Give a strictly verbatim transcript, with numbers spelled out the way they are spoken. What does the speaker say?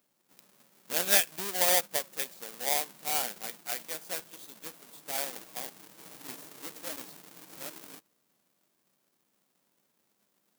Then that new oil pump takes a long time. I, I guess that's just a different style of pump. Which one is it?